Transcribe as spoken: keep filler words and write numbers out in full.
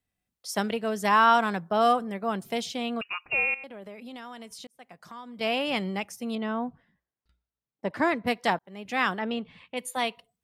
somebody goes out on a boat and they're going fishing with a kid or they're, you know, and it's just like a calm day. And next thing you know, the current picked up and they drowned. I mean, it's like,